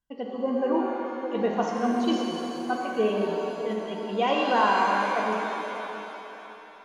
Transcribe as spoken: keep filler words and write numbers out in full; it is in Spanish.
que tuve en Perú, que me fascinó muchísimo. Aparte que desde que ya iba a